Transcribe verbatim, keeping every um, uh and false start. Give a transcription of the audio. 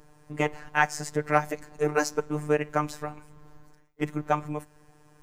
get access to traffic irrespective of where it comes from. It could come from a